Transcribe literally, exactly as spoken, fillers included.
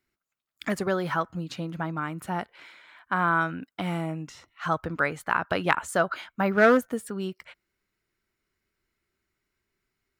it's really helped me change my mindset um, and help embrace that. But yeah, so my rose this week